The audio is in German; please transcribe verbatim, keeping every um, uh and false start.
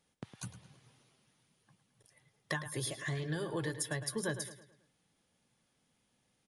Darf ich eine oder zwei Zusatz...